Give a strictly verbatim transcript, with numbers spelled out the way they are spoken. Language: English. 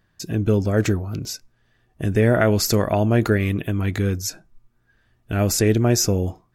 and build larger ones, and there I will store all my grain and my goods. And I will say to my soul,